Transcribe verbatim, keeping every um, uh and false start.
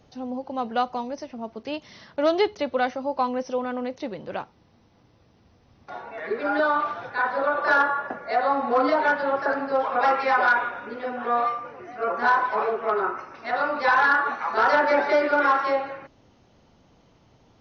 মহকুমা ব্লক কংগ্রেসের সভাপতি রঞ্জিত ত্রিপুরা সহ কংগ্রেসের অন্যান্য নেতৃবৃন্দরা। বিভিন্ন কার্যকর্তা এবং মহিলা কার্যকর্তা কিন্তু সবাইকে আমার বিনম্র শ্রদ্ধা এবং প্রণাম, এবং যারা বাজার ব্যবসায়ীগণ আছে